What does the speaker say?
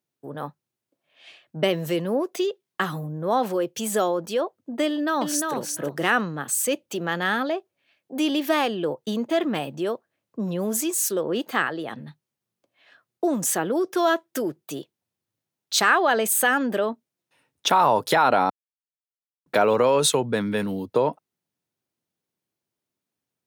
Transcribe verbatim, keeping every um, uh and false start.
uno. Benvenuti a un nuovo episodio del nostro, nostro programma settimanale di livello intermedio News in Slow Italian. Un saluto a tutti. Ciao Alessandro. Ciao Chiara. Caloroso benvenuto